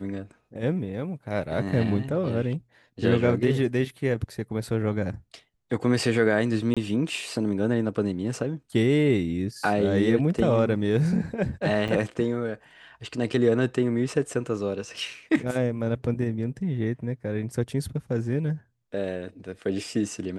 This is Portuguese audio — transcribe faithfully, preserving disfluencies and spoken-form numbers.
tá ligado? É mesmo? Caraca, é muita É, hora, hein? Você já, já jogava desde, joguei. desde que época que você começou a jogar? Eu comecei a jogar em dois mil e vinte, se eu não me engano, ali na pandemia, sabe? Que isso? Aí Aí é eu muita hora tenho. mesmo. É, eu tenho. é, Acho que naquele ano eu tenho mil e setecentas horas. Ai, mas na pandemia não tem jeito, né, cara? A gente só tinha isso pra fazer, né? É, foi difícil ali,